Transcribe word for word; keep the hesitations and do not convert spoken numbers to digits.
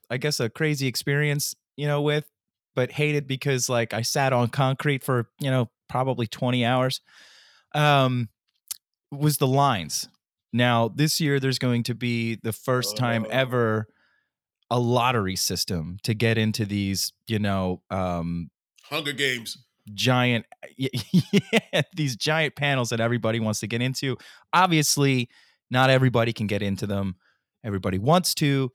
I guess, a crazy experience, you know, with, but hated because like I sat on concrete for, you know, probably twenty hours, um, was the lines. Now this year there's going to be the first time ever a lottery system to get into these, you know, um, Hunger Games, giant, yeah, these giant panels that everybody wants to get into. Obviously not everybody can get into them. Everybody wants to,